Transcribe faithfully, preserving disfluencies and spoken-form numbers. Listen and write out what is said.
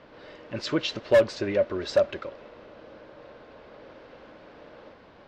and switch the plugs to the upper receptacle.